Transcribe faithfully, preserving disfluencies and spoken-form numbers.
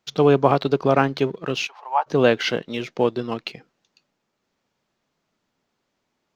Влаштовує багато декларантів розшифрувати легше, ніж поодинокі.